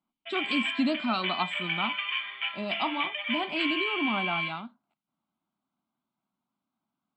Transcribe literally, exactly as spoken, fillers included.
Çok eskide kaldı aslında, eee, ama ben eğleniyorum hâlâ ya.